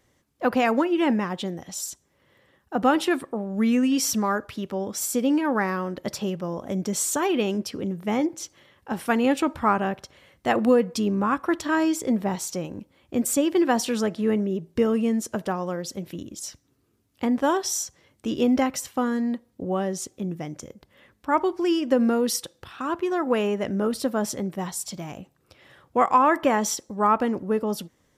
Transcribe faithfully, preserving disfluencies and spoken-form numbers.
Okay, I want you to imagine this. A bunch of really smart people sitting around a table and deciding to invent a financial product that would democratize investing and save investors like you and me billions of dollars in fees. And thus, the index fund was invented. Probably the most popular way that most of us invest today. Where our guest, Robin Wiggles,